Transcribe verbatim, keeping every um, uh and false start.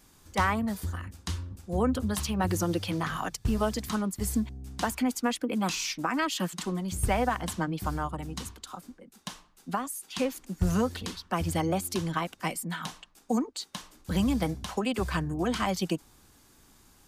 deine Fragen rund um das Thema gesunde Kinderhaut. Ihr wolltet von uns wissen, was kann ich zum Beispiel in der Schwangerschaft tun, wenn ich selber als Mami von Neurodermitis betroffen bin? Was hilft wirklich bei dieser lästigen Reibeisenhaut? Und bringen denn polydocanolhaltige